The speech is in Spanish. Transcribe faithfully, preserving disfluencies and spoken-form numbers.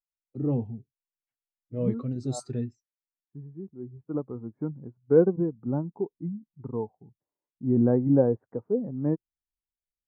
rojo. Me voy Ujú. con esos tres. Sí, sí, sí, lo dijiste a la perfección. Es verde, blanco y rojo. Y el águila es café en medio.